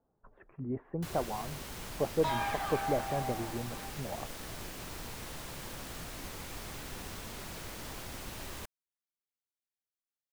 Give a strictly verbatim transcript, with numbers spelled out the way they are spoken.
En particulier, Singtawan possède une forte population d'origine chinoise.